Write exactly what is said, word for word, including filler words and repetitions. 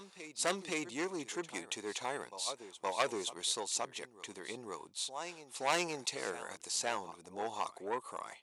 Some paid yearly tribute to their tyrants, while others were still subject to their inroads, flying in terror at the sound of the Mohawk war cry.